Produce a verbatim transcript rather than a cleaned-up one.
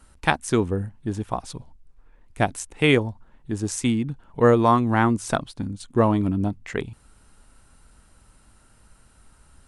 Cat silver is a fossil. Cat's tail is a seed or a long round substance growing on a nut tree.